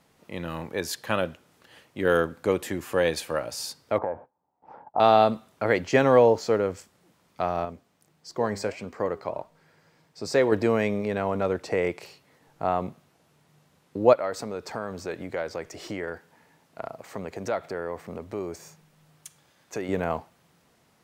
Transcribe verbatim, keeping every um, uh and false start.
you know, is kind of your go-to phrase for us. Okay. Um, okay, general sort of uh, scoring session protocol. So say we're doing, you know, another take. Um, what are some of the terms that you guys like to hear uh, from the conductor or from the booth to, you know,